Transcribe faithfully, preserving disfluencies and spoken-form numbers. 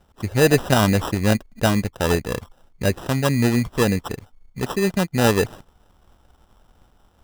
You hear the sound as she went down the corridor, like someone moving furniture, but she was not nervous.